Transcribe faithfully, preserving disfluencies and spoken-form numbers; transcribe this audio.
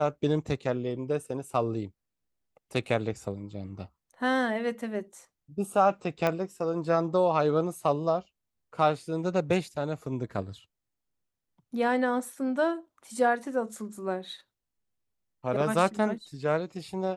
Kalk benim tekerleğimde seni sallayayım. Tekerlek salıncağında. Ha, evet evet. Bir saat tekerlek salıncağında o hayvanı sallar. Karşılığında da beş tane fındık alır. Yani aslında ticarete de atıldılar. Para Yavaş zaten yavaş. ticaret işine